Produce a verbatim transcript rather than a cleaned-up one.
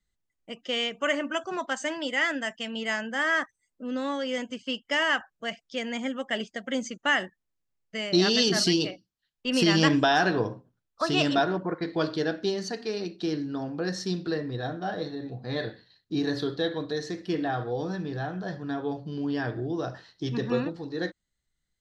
Eh, que, por ejemplo, como pasa en Miranda, que Miranda uno identifica pues quién es el vocalista principal, de, a Sí, pesar de que, sí. y Sin Miranda, embargo, sin oye, y embargo, porque cualquiera piensa que, que el nombre simple de Miranda es de mujer. Y resulta que acontece que la voz de Miranda es una voz muy aguda y te puede ujú, confundir